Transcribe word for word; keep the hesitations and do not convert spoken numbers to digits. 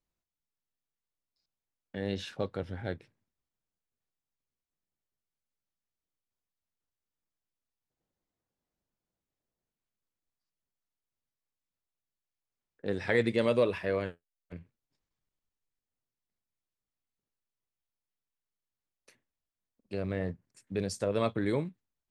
ماشي، فكر في حاجة. الحاجة دي جماد ولا حيوان؟ جماد. بنستخدمها كل يوم؟